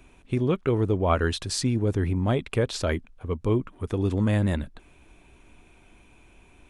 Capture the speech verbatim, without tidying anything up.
He looked over the waters to see whether he might catch sight of a boat with a little man in it.